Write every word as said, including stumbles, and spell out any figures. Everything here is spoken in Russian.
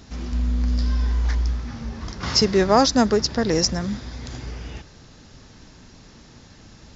тебе важно быть полезным